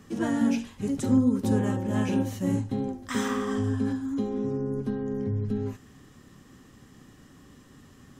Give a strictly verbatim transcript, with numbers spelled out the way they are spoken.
rivage et toute la plage fait ah.